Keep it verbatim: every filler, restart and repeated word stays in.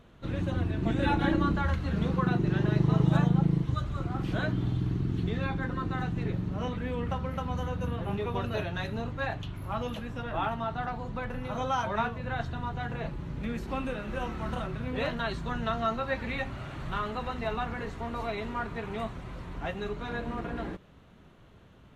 ನೀವು ಯಾಕಡೆ ಮಾತಾಡತ್ತೀರಿ? ನೀವು ಕೊಡತ್ತೀರ ನೀವು ಯಾಕಡೆ ಮಾತಾಡತ್ತೀರಿ? ಅದಲ್ರಿ ಉಲ್ಟಾ ಪಲ್ಟಾ ಮಾತಾಡತ್ತೀರ. ನೀವು ಕೊಡ್ತೀರ ಐದ್ನೂರು ರೂಪಾಯಿ? ಅದಲ್ರಿ ಸರ್, ಭಾಳ ಮಾತಾಡಕ್ ಹೋಗ್ಬೇಡ್ರಿ. ನೀವು ಕೊಡಾತಿದ್ರ ಅಷ್ಟ ಮಾತಾಡ್ರಿ. ನೀವು ಇಸ್ಕೊಂದಿರೇನ್ರಿ? ಅವ್ರು ಕೊಟ್ರನ್ರಿ? ನೀವು ನಾ ಇಸ್ಕೊಂಡ್ ನಂಗೆ ಹಂಗ ಬೇಕ್ರಿ. ನಾ ಹಂಗ ಬಂದ್ ಎಲ್ಲಾರ ಕಡೆ ಇಸ್ಕೊಂಡ್ ಹೋಗ ಏನ್ ಮಾಡ್ತೀರಿ ನೀವು? ಐದ್ನೂರು ರೂಪಾಯಿ ಬೇಕು ನೋಡ್ರಿ ನಂಗೆ.